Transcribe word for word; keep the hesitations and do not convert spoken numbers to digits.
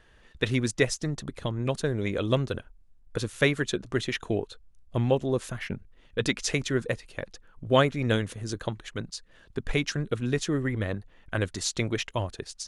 that he was destined to become not only a Londoner, but a favourite at the British court, a model of fashion, a dictator of etiquette, widely known for his accomplishments, the patron of literary men and of distinguished artists.